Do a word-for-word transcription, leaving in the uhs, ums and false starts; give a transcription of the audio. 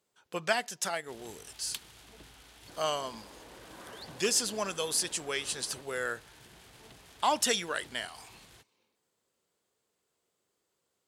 But back to Tiger Woods. Um, this is one of those situations to where I'll tell you right now,